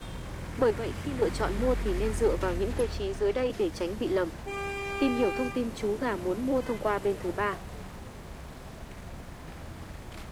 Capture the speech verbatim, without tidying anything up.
Bởi vậy khi lựa chọn mua thì nên dựa vào những tiêu chí dưới đây để tránh bị lầm. Tìm hiểu thông tin chú gà muốn mua thông qua bên thứ ba.